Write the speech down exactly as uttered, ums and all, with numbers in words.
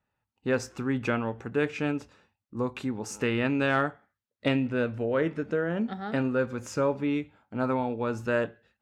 He has three general predictions. Loki will stay in there, in the void that they're in, uh-huh. and live with Sylvie. Another one was that